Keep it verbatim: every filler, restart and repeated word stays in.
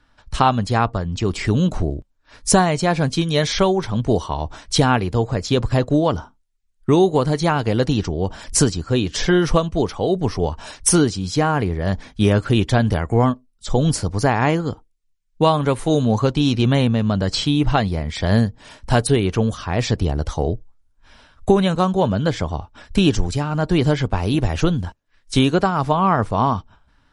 他们家本就穷苦，再加上今年收成不好，家里都快揭不开锅了。如果她嫁给了地主，自己可以吃穿不愁不说，自己家里人也可以沾点光，从此不再挨饿。望着父母和弟弟妹妹们的期盼眼神，她最终还是点了头。姑娘刚过门的时候，地主家呢对她是百依百顺的，几个大房二房